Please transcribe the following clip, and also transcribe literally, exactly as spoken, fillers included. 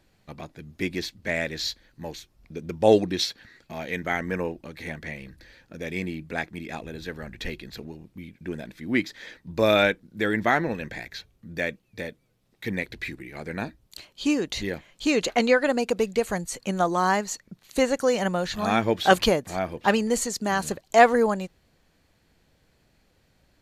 about the biggest, baddest, most the, the boldest uh, environmental uh, campaign uh, that any black media outlet has ever undertaken. So we'll be doing that in a few weeks. But there are environmental impacts that that connect to puberty, are there not? Huge. Yeah. Huge. And you're going to make a big difference in the lives, physically and emotionally, I hope so. of kids. I hope so. I mean, this is massive. Yeah. Everyone needs